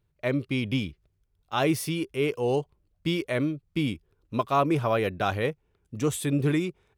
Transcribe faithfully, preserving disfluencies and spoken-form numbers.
M P D I C a O P M P مقامی ہوائی اڈہ ہے جو سندھڑی،